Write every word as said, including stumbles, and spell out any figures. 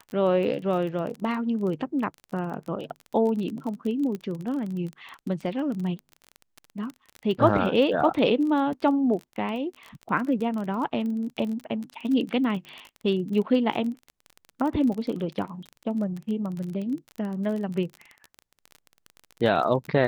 rồi rồi rồi bao nhiêu người tấp nập, và rồi ô nhiễm không khí môi trường rất là nhiều, mình sẽ rất là mệt. Đó, thì có À, thể có dạ. thể mà trong một cái khoảng thời gian nào đó em em em trải nghiệm cái này, thì nhiều khi là em có thêm một cái sự lựa chọn cho mình khi mà mình đến, ờ, nơi làm việc. Dạ, ok.